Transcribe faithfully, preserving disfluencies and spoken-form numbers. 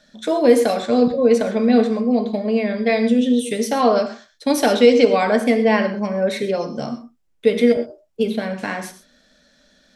周围小时候周围小时候没有什么跟我同龄人，但是就是学校的，从小学一起玩儿到现在的朋友是有的。对，这种可以算发小。